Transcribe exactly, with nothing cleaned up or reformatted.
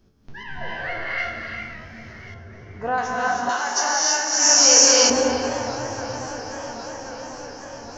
Граждан